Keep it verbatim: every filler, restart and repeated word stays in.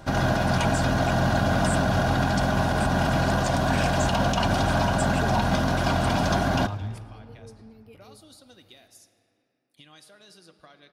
But also some of the guests. You know, I started this as a project